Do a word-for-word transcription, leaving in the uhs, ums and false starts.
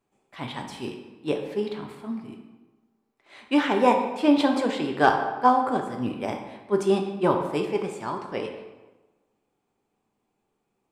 看上去也非常丰腴。于海燕天生就是一个高个子女人，不仅有肥肥的小腿，